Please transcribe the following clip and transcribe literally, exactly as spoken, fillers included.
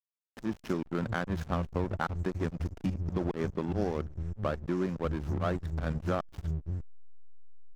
his children and his household after him to keep the way of the Lord by doing what is right and just.